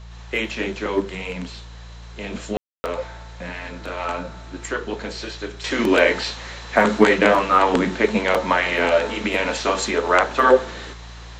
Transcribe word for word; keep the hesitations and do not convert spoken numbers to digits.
H H O games in Florida, and uh, the trip will consist of two legs. Halfway down now we'll be picking up my uh, E B N Associate Raptor.